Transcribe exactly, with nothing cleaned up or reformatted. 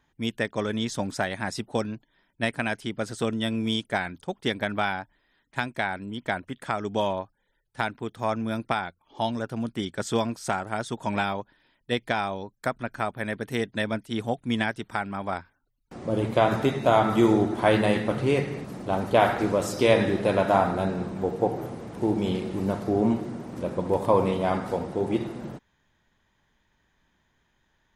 มีแต่กรณีสงสัยห้าสิบคนในขณะที่ประชาชนยังมีการถกเถียงกันว่าทางการมีการปิดข่าวหรือบ่ท่านภูธรเมืองปากห้องรัฐมนตรีกระทรวงสาธารณสุขของลาวได้กล่าวกับนักข่าวภายในประเทศในวันที่หกมีนาคมที่ผ่านมาว่าบริการติดตามอยู่ภายในประเทศหลังจากที่ว่าสแกนอยู่แต่ละด่านนั้นบ่พบผู้มีอุณหภูมิและก็บ่เข้าในยามของโควิด